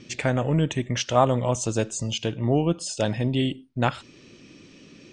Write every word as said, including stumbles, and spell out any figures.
keiner unnötigen Strahlung auszusetzen, stellt Moritz sein Handy nachts